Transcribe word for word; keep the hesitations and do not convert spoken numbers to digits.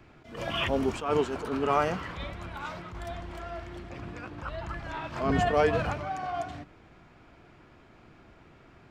Handen op zadel zetten, omdraaien. Armen spreiden.